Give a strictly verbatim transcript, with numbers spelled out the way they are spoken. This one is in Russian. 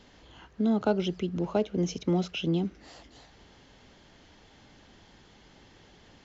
Ну а как же пить, бухать, выносить мозг жене?